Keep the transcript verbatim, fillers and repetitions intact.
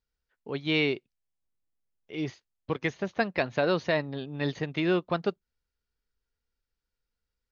Oye, es, ¿por qué estás tan cansado? O sea, en el, en el sentido, ¿cuánto?